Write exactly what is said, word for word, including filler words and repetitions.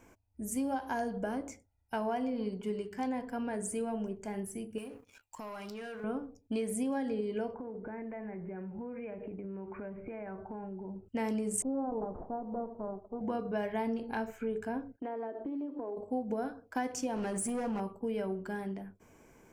Ziwa Albert, awali lilijulikana kama Ziwa Mwitanzige kwa Wanyoro, ni ziwa lililoko Uganda na Jamhuri ya Kidemokrasia ya Kongo, na ni ziwa la saba kwa ukubwa barani Afrika na la pili kwa ukubwa kati ya maziwa makuu ya Uganda.